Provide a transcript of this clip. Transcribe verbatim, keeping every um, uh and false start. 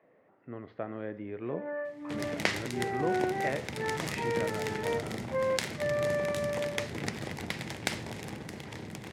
non stanno a dirlo, come stanno a dirlo, è uscita dal...